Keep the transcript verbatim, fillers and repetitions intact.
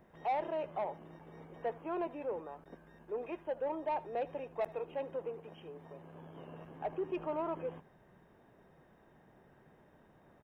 R O, stazione di Roma, lunghezza d'onda metri quattrocentoventicinque. A tutti coloro che